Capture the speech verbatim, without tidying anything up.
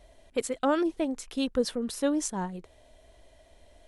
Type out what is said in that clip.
It's the only thing to keep us from suicide.